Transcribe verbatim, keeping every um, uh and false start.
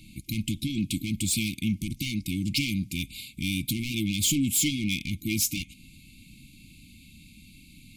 quanto conti, quanto sia importante e urgente eh, trovare una soluzione a questa